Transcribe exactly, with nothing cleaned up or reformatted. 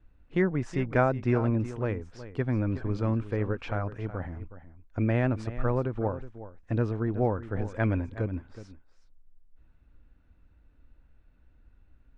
Here we see God dealing in slaves, giving them to his own favorite child Abraham, a man of superlative worth, and as a reward for his eminent goodness.